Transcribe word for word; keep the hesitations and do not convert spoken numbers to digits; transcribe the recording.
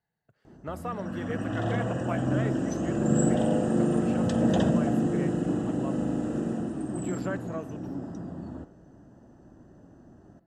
На самом деле это какая-то больная фишка этого стрима, который сейчас занимается креативом. Удержать сразу двух.